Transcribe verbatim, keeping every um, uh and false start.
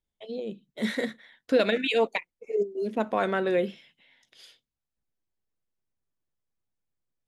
เอ้ยเผื่อไม่มีโอกาสคือสปอยมาเลย